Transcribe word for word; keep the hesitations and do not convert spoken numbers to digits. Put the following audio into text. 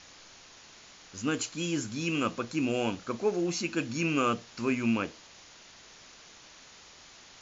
Значки из гимна, покемон. Какого усика гимна, твою мать?